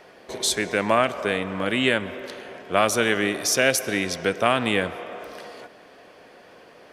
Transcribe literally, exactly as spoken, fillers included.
Svete Marte in Marije, Lazarjevi sestri iz Betanije,